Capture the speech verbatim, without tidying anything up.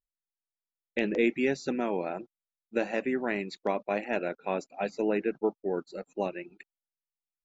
In Apia, Samoa, the heavy rains brought by Heta caused isolated reports of flooding.